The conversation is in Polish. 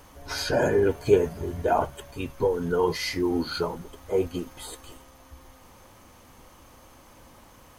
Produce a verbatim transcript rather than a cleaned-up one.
"Wszelkie wydatki ponosił rząd egipski."